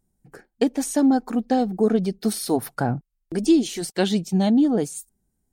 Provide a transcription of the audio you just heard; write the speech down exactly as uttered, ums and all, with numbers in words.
Это самая крутая в городе тусовка. Где еще, скажите на милость,